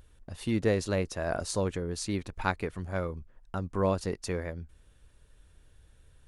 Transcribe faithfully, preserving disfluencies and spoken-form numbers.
A few days later, a soldier received a packet from home and brought it to him.